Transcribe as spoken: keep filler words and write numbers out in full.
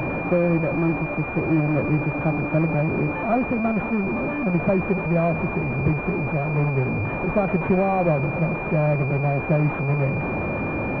story that Manchester City and that they just haven't celebrated. I think Manchester, when he plays into the artist cities, the big cities like London, it's like a chihuahua that's not scared of an Alsatian, isn't it?